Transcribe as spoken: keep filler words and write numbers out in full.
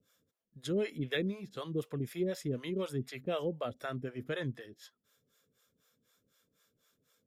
Joe y Danny son dos policías y amigos de Chicago bastante diferentes.